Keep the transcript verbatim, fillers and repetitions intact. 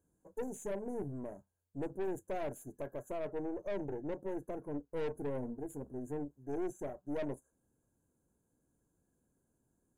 ella misma no puede estar, si está casada con un hombre, no puede estar con otro hombre, es una prohibición de ella, digamos,